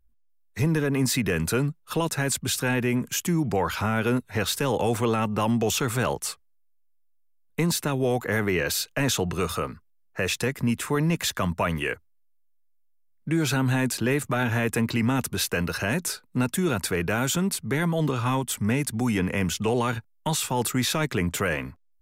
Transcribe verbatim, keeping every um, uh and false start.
Hinder en incidenten, gladheidsbestrijding, stuwborgharen, herstel overlaaddam Bosserveld. Instawalk R W S IJsselbrugge. Hashtag niet voor niks campagne. Duurzaamheid, leefbaarheid en klimaatbestendigheid. Natura tweeduizend, bermonderhoud, meetboeien Eems-Dollar, asfalt recycling train.